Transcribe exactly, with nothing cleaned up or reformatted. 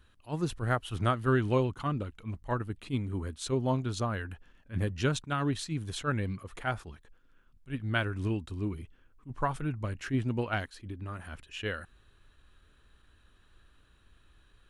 All this perhaps was not very loyal conduct on the part of a king who had so long desired and had just now received the surname of Catholic, but it mattered little to Louis, who profited by treasonable acts he did not have to share.